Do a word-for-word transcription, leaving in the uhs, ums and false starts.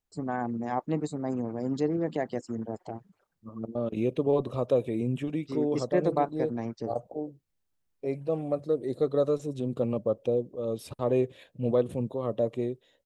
सुना है हमने, आपने भी सुना ही होगा इंजरी का क्या क्या सीन रहता है। हाँ, ये तो बहुत घातक है। इंजुरी जी, को इस पे तो हटाने के बात लिए करना ही चाहिए। आपको एकदम मतलब एकाग्रता से जिम करना पड़ता है। अ, सारे मोबाइल फोन को हटा के